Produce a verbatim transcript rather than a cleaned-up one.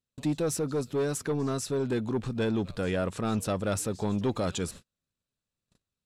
Tită să găzduiască un astfel de grup de luptă, iar Franța vrea să conducă acest